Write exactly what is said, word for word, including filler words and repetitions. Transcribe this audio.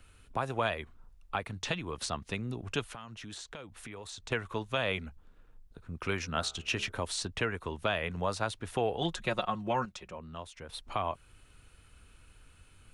By the way, I can tell you of something that would have found you scope for your satirical vein. The conclusion as to Chichikov's satirical vein was, as before, altogether unwarranted on Nozdrev's part.